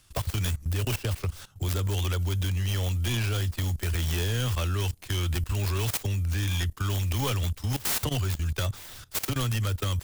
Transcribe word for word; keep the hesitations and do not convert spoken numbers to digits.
Partenay. Des recherches aux abords de la boîte de nuit ont déjà été opérées hier, alors que des plongeurs sondaient les plans d'eau alentour sans résultat. Ce lundi matin,